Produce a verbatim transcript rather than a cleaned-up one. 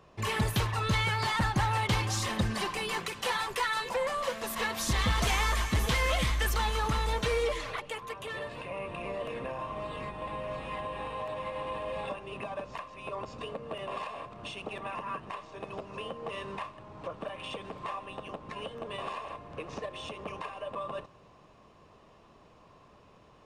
She give my hotness a new meaning. Perfection, mommy, you gleaming. Inception, you got above a